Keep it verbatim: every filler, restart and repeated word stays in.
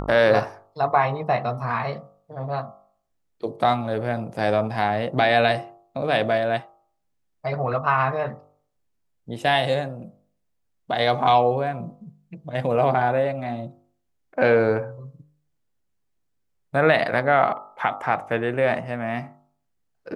เอแล้วอแล้วใบนี่ใส่ตอนท้ายใช่ไหมเพื่อนถูกต้องเลยเพื่อนใส่ตอนท้ายใบอะไรต้องใส่ใบอะไรใบโหระพาเพื่อนไม่ใช่เพื่อนใบกะเพราเพื่อนใบโหระพาได้ยังไงเออนั่นแหละแล้วก็ผัดผัดไปเรื่อยๆใช่ไหม